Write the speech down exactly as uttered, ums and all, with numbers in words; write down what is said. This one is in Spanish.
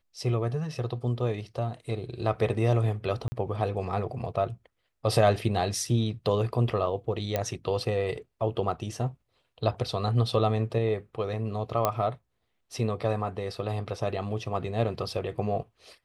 Si lo ves desde cierto punto de vista, el- la pérdida de los empleos tampoco es algo malo como tal. O sea, al final, si todo es controlado por I A, si todo se automatiza, las personas no solamente pueden no trabajar, sino que además de eso las empresas harían mucho más dinero. Entonces habría como